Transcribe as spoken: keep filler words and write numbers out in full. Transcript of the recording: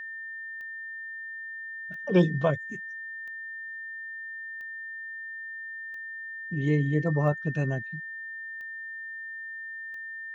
अरे भाई, ये ये तो बहुत खतरनाक है।